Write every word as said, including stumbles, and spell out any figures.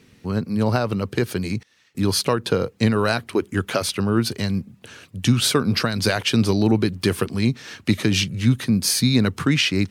and you'll have an epiphany. You'll start to interact with your customers and do certain transactions a little bit differently because you can see and appreciate